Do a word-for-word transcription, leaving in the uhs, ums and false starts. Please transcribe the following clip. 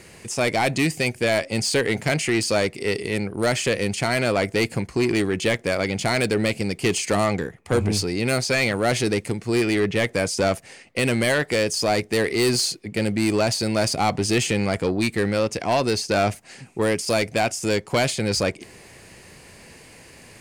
It's like, I do think that in certain countries, like in Russia and China, like they completely reject that. Like in China, they're making the kids stronger purposely. Mm-hmm. You know what I'm saying? In Russia, they completely reject that stuff. In America, it's like there is going to be less and less opposition, like a weaker military, all this stuff, where it's like, that's the question is like,